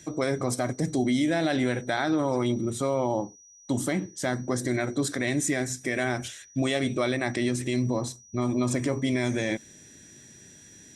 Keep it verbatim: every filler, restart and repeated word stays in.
Puede costarte tu vida, la libertad o incluso tu fe, o sea, cuestionar tus creencias, que era muy habitual en aquellos tiempos. No, no sé qué opinas de...